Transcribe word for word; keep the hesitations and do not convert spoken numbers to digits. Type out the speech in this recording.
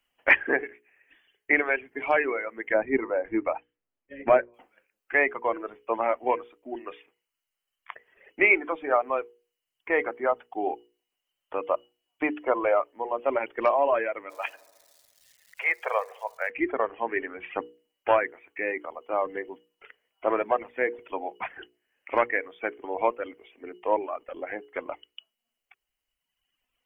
Ilmeisesti haju ei ole mikään hirveän hyvä. Vai keikkakonvertit on vähän huonossa kunnossa. Niin, niin tosiaan noi keikat jatkuu tota, pitkälle ja me ollaan tällä hetkellä Alajärvellä Kitron, Kitron Hovi-nimisessä paikassa keikalla. Tää on niinku tämmönen vanha seitsemänkymmentäluvun rakennus, seitsemänkymmentäluvun hotelli, jossa me nyt ollaan tällä hetkellä.